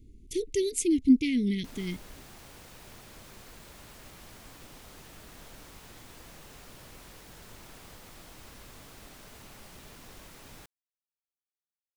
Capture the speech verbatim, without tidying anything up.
Stop dancing up and down out there.